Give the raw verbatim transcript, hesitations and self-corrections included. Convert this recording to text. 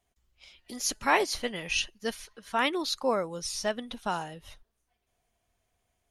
In surprise finish, the final score was seven to five.